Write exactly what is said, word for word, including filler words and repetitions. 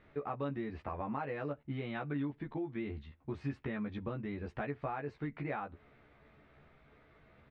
a bandeira estava amarela e em abril ficou verde. O sistema de bandeiras tarifárias foi criado.